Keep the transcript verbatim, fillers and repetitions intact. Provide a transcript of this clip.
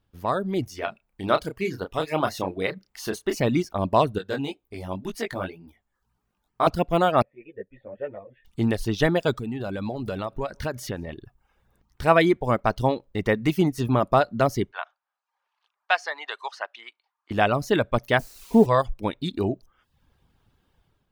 VARmedia, une entreprise de programmation web qui se spécialise en base de données et en boutique en ligne. Entrepreneur en série depuis son jeune âge, il ne s'est jamais reconnu dans le monde de l'emploi traditionnel. Travailler pour un patron n'était définitivement pas dans ses plans. Passionné de course à pied, il a lancé le podcast coureur point i o